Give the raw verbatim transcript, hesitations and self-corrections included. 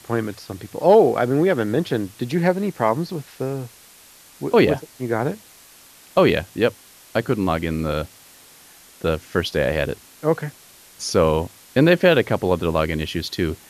disappointment to some people. Oh, I mean, we haven't mentioned. Did you have any problems with the? Uh, oh yeah, with it? You got it. Oh yeah, yep. I couldn't log in the the first day I had it. Okay. So, and they've had a couple other login issues too.